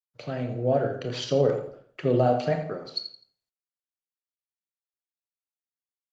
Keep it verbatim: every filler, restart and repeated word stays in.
applying water to soil to allow plant growth.